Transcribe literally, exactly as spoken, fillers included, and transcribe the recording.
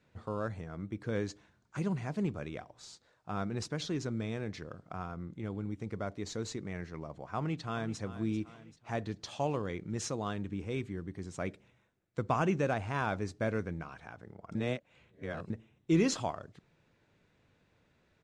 her or him because I don't have anybody else. Um, and especially as a manager, um, you know, when we think about the associate manager level, how many times have we had to tolerate misaligned behavior because it's like the body that I have is better than not having one. Yeah, it is hard.